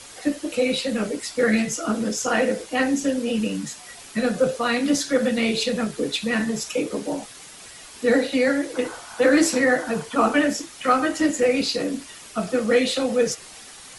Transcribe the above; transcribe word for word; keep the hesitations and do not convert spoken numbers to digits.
typification of experience on the side of ends and meanings, and of the fine discrimination of which man is capable. There, here, there is here a dramatization of the racial wisdom